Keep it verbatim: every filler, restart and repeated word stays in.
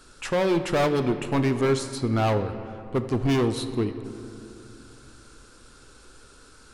Trolley traveled at twenty versts an hour, but the wheels squeaked.